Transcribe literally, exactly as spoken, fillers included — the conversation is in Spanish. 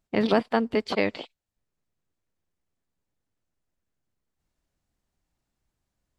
Es bastante chévere.